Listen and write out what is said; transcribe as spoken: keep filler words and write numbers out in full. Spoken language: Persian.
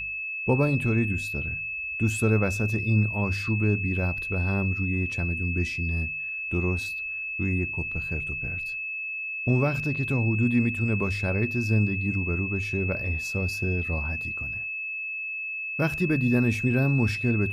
بابا اینطوری دوست داره. دوست داره وسط این آشوب بی ربط به هم روی یه چمدون بشینه، درست روی یه کپ خرت و پرت. اون وقته که تا حدودی میتونه با شرایط زندگی روبرو بشه و احساس راحتی کنه. وقتی به دیدنش میرم مشکل به